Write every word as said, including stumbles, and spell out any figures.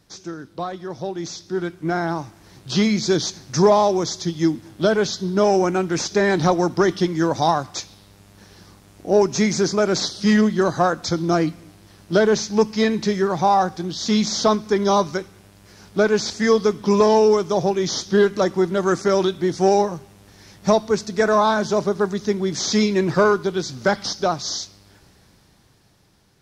By your Holy Spirit now, Jesus, draw us to you. Let us know and understand how we're breaking your heart. Oh, Jesus, let us feel your heart tonight. Let us look into your heart and see something of it. Let us feel the glow of the Holy Spirit like we've never felt it before. Help us to get our eyes off of everything we've seen and heard that has vexed us.